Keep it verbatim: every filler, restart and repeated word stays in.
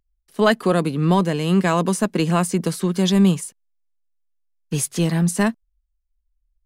fleku robiť modeling alebo sa prihlásiť do súťaže Miss. Vystieram sa